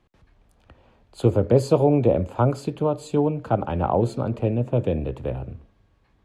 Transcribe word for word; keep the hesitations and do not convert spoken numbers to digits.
Zur Verbesserung der Empfangssituation kann eine Außenantenne verwendet werden.